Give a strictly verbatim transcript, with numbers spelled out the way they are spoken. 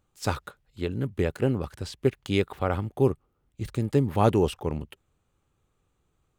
ژکھ ییٚلہ نہٕ بیکرن وقتس پیٹھ کیک فراہم کوٚر یتھ کٔنۍ تٔمۍ وعدٕ اوس کوٚرمت۔